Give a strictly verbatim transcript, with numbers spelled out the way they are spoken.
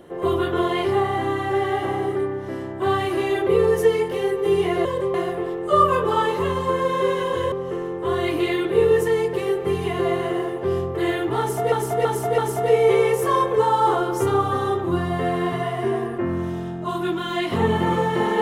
Over my head, I hear music in the air. Over my head, I hear music in the air. There must be, must, must, must be some love somewhere. Over my head.